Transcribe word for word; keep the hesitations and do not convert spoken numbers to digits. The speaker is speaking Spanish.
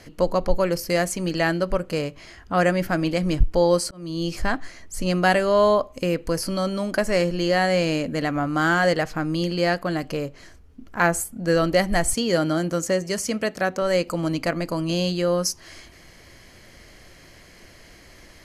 Poco a poco lo estoy asimilando porque ahora mi familia es mi esposo, mi hija. Sin embargo, eh, pues uno nunca se desliga de, de la mamá, de la familia con la que has, de donde has nacido, ¿no? Entonces yo siempre trato de comunicarme con ellos.